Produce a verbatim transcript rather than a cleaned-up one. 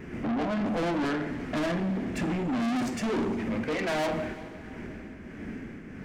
one over n to the minus two. Okay, now